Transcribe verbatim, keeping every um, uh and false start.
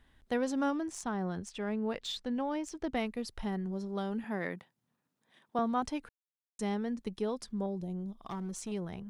There was a moment's silence, during which the noise of the banker's pen was alone heard, while Monte Cristo examined the gilt moulding on the ceiling.